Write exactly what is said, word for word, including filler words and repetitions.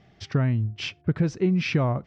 strange, because in Shark